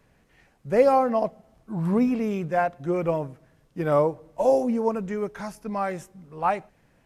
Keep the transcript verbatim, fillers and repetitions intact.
They are not really that good of, you know, oh, you want to do a customized life.